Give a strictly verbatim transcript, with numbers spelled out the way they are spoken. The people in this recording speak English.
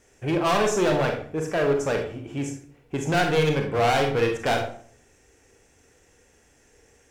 He honestly, I'm like, this guy looks like he, he's he's not Danny McBride, but it's got